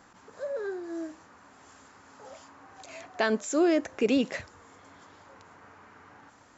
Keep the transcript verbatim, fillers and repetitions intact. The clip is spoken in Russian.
танцует крик